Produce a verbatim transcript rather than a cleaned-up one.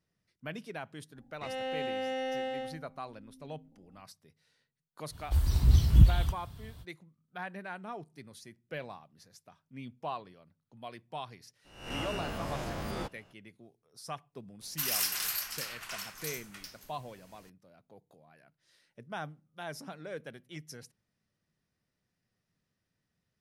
Mä en ikinä pystynyt pelaamaan peliä niin sitä tallennusta loppuun asti, koska mä en, vaan, niin kuin, mä en enää nauttinut siitä pelaamisesta niin paljon, kun mä olin pahis. Eli jollain tavalla se kuitenkin niin kuin sattui mun sieluun se, että mä teen niitä pahoja valintoja koko ajan. Et mä, mä en saa löytänyt itsestä